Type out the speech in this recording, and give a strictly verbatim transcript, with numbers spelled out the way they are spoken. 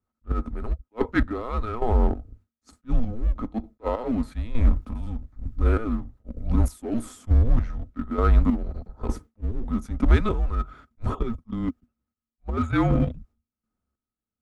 né? Também não vai pegar, né, uma espelunca total, assim, tudo, né, o lençol sujo, pegar ainda as pulgas, assim, também não, né? Mas, uh, mas eu,